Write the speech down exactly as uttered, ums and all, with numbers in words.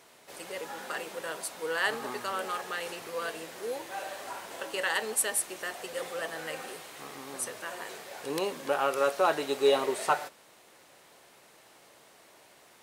tiga ribu empat ribu dalam sebulan, hmm. tapi kalau normal ini dua ribu, perkiraan bisa sekitar tiga bulanan lagi hmm. masih tahan. Ini berarti ada juga yang rusak